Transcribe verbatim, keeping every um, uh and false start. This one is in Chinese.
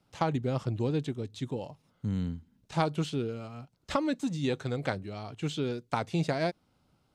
它里边很多的这个机构，嗯，它就是他们自己也可能感觉啊，就是打听一下，哎，